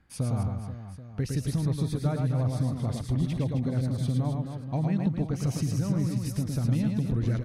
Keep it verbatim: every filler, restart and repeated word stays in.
essa percepção da sociedade em relação à classe política, ao Congresso Nacional, aumenta um pouco essa cisão, esse distanciamento, um projeto